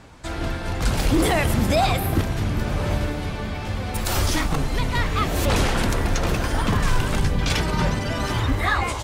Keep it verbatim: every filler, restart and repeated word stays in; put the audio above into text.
Nerf this! Mecha action!